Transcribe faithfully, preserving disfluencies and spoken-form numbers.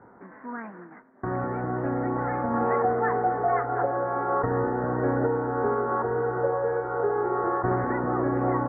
Slain.